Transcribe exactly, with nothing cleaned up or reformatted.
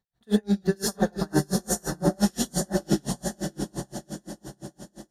deux mille deux cent quatre-vingt-dix.